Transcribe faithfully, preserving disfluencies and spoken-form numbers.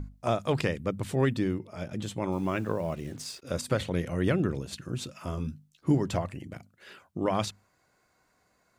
Uh, okay, but before we do, I, I just want to remind our audience, especially our younger listeners, um, who we're talking about. Ross